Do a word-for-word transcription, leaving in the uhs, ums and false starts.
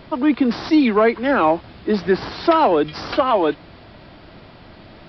What we can see right now is this solid, solid